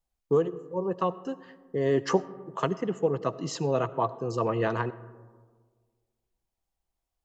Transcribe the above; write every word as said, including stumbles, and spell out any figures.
Böyle bir forvet attı. E, çok kaliteli forvet attı isim olarak baktığın zaman yani hani